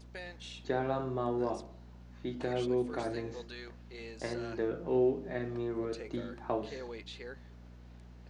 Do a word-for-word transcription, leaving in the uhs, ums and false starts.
Jalan Mawar, Figaro Gardens, is, and the Old Admiralty House. K O H here.